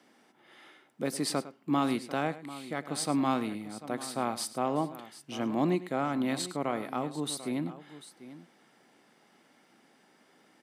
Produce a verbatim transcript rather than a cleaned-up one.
Veci sa mali tak, ako sa mali, a tak sa stalo, že Monika a neskôr aj Augustín